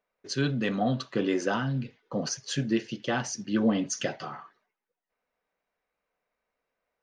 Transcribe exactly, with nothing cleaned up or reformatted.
Études démontrent que les algues constituent d'efficaces bioindicateurs.